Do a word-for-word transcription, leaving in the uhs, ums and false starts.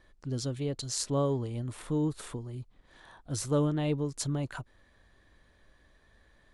Lizaveta slowly and thoughtfully, as though unable to make up